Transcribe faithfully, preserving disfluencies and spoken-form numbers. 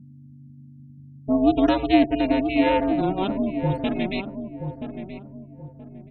वो थोड़ा मुझे ऐसा लगा कि यार और पोस्टर में भी